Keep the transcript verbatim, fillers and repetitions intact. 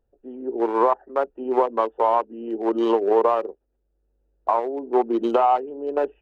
الرحمة ومصابيح الغرر. أعوذ بالله من